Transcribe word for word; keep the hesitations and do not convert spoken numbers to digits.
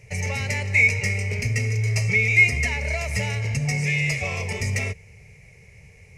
Para ti, mi linda rosa, sigo buscando.